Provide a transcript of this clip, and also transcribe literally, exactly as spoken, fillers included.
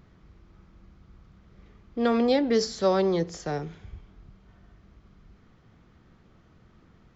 но мне бессонница